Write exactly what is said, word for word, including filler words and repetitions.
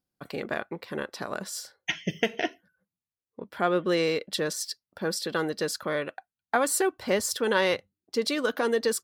talking about and cannot tell us. We'll probably just post it on the Discord. I was so pissed when I... Did you look on the Discord